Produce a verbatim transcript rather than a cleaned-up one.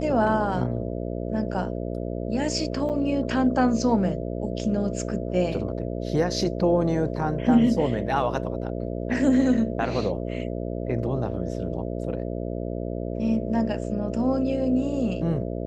では、なんか、冷やし豆乳担々そうめんを昨日作っちょっとて、待って。冷やし豆乳担々そうめんね。あ、わかったわかった。うん、はい。なるほど。え、どんな風にするのそれ？え、なんかその豆乳に、うん。